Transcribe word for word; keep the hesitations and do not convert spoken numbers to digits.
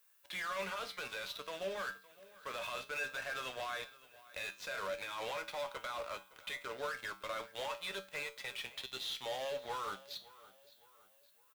to your own husbands as to the Lord. For the husband is the head of the wife, et cetera. Now, I want to talk about a particular word here, but I want you to pay attention to the small words.